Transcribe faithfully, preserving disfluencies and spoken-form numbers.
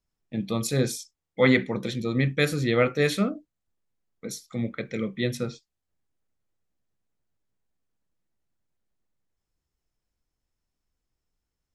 Entonces, oye, por trescientos mil pesos y llevarte eso, pues como que te lo piensas.